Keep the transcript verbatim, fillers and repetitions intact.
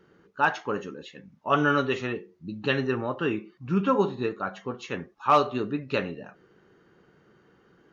কাজ করে চলেছেন। অন্যান্য দেশের বিজ্ঞানীদের মতোই দ্রুত গতিতে কাজ করছেন ভারতীয় বিজ্ঞানীরা।